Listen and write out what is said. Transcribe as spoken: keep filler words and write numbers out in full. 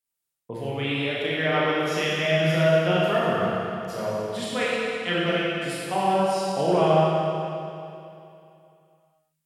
before we uh, figure out whether the Sandman is uh, done forever or not. So just wait, everybody. Just pause, hold on.